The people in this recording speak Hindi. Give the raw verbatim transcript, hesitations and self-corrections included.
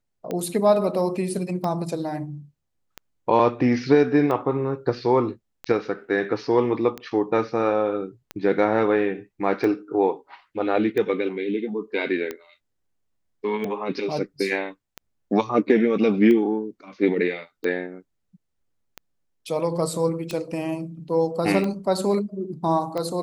उसके बाद बताओ तीसरे दिन कहाँ पे चलना है। और तीसरे दिन अपन कसोल चल सकते हैं। कसोल मतलब छोटा सा जगह है वही, हिमाचल वो मनाली के बगल में ही, लेकिन बहुत प्यारी जगह है। तो वहां चल सकते अच्छा, हैं। वहां के भी मतलब व्यू काफी बढ़िया आते हैं। चलो कसोल भी चलते हैं। तो कसल हम्म। कसोल, हाँ कसोल